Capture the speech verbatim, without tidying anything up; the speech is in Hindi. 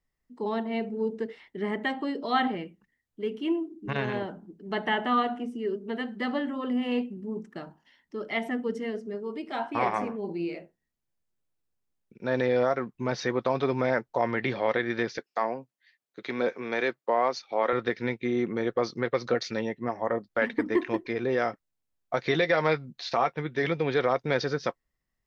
कौन है भूत, रहता कोई और है लेकिन हम्म। अ, बताता और किसी, मतलब डबल रोल है एक भूत का। तो ऐसा कुछ है उसमें, वो भी काफी हाँ अच्छी हाँ। मूवी है। नहीं नहीं यार, मैं सही बताऊं तो, तो मैं कॉमेडी हॉरर ही देख सकता हूँ। क्योंकि मैं, मेरे पास हॉरर देखने की, मेरे पास मेरे पास गट्स नहीं है कि मैं हॉरर बैठ के देख लूं अकेले, या अकेले क्या, मैं साथ में भी देख लूं तो मुझे रात में ऐसे ऐसे